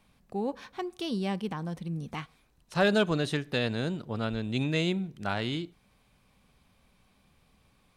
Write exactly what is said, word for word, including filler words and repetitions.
함께 이야기 나눠드립니다. 사연을 보내실 때는 원하는 닉네임, 나이,